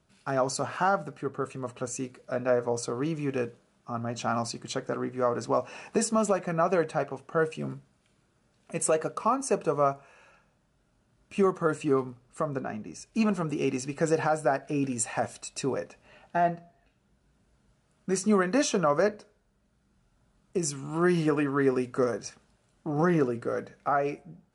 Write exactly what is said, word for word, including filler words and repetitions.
I also have the Pure Perfume of Classique, and I have also reviewed it on my channel, so you could check that review out as well. This smells like another type of perfume. It's like a concept of a pure perfume from the nineties, even from the eighties, because it has that eighties heft to it. And this new rendition of it is really, really good. Really good. I